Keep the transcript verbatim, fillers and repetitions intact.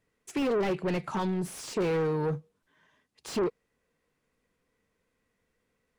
feel like when it comes to to